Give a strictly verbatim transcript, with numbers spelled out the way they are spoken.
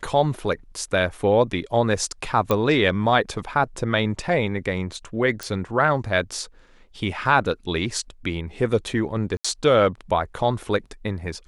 conflicts, therefore, the honest Cavalier might have had to maintain against Whigs and Roundheads, he had at least been hitherto undisturbed by conflict in his